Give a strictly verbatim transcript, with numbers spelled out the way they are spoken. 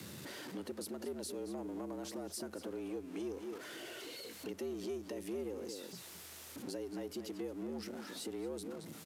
Но ты посмотри на свою маму. Мама нашла отца, который ее бил. И ты ей доверилась найти тебе мужа серьезно.